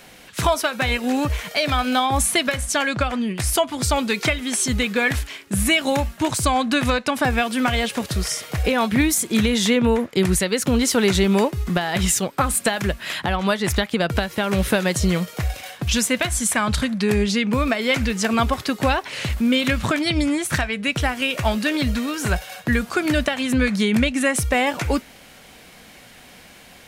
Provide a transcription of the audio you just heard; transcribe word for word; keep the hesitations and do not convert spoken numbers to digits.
François Bayrou et maintenant Sébastien Lecornu. cent pour cent de calvitie des golfs, zéro pour cent de vote en faveur du mariage pour tous. Et en plus, il est Gémeaux. Et vous savez ce qu'on dit sur les Gémeaux ? Bah, ils sont instables. Alors moi, j'espère qu'il va pas faire long feu à Matignon. Je sais pas si c'est un truc de Gémeaux, Maëlle, de dire n'importe quoi, mais le Premier ministre avait déclaré en deux mille douze « Le communautarisme gay m'exaspère autant